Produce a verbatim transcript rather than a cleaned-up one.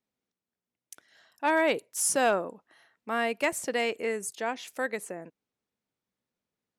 All right, so my guest today is Josh Ferguson.